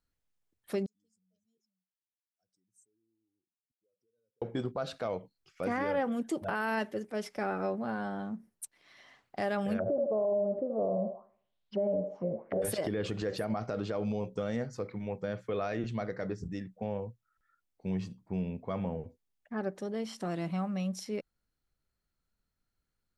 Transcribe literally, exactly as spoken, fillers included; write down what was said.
Foi. O Pedro Pascal, que fazia. Cara, muito. Ah, Pedro Pascal. Ah, era muito É, bom, muito bom. Gente, eu acho que essa- ele achou que já tinha matado já o Montanha, só que o Montanha foi lá e esmaga a cabeça dele com, com, os- com, com a mão. cara, toda a história realmente